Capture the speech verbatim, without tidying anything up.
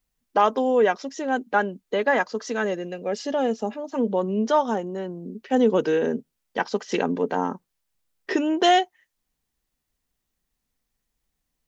나도 약속 시간, 난 내가 약속 시간에 늦는 걸 싫어해서 항상 먼저 가 있는 편이거든. 약속 시간보다. 근데